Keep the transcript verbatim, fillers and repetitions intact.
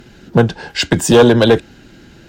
speziell im Elektro